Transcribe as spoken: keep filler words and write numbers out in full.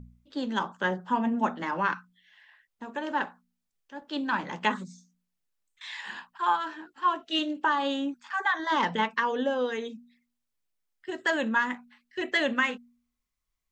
ไม่กินหรอกแต่พอมันหมดแล้วอะเราก็เลยแบบก็กินหน่อยแล้วกัน พอพอกินไปเท่านั้นแหละแบล็กเอาต์เลยคือตื่นมาคือตื่นมาอีก